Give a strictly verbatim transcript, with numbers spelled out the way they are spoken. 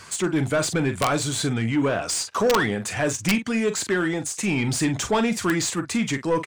Investment advisors in the U S, Corient has deeply experienced teams in twenty-three strategic locations.